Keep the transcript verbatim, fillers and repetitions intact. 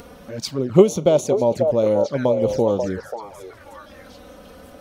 It's really. Who's the best at multiplayer among the four of you?